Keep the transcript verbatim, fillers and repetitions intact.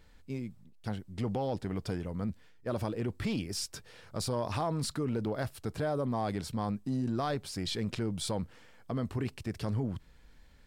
i, kanske globalt är väl att ta i dem, men i alla fall europeiskt. Alltså han skulle då efterträda Nagelsmann i Leipzig, en klubb som ja, men på riktigt kan hota.